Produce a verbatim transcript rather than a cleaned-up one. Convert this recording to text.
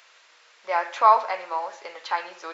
there are twelve animals in the Chinese zodiac.